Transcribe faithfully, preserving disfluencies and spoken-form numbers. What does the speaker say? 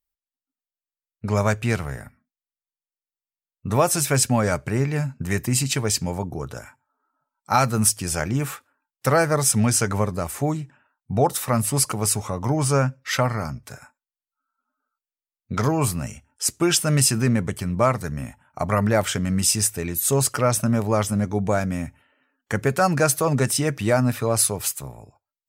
Глава первая. двадцать восьмое апреля две тысячи восьмого года. Аденский залив, траверс мыса Гвардафуй, борт французского сухогруза «Шаранта». Грузный, с пышными седыми бакенбардами, обрамлявшими мясистое лицо с красными влажными губами, капитан Гастон Готье пьяно философствовал.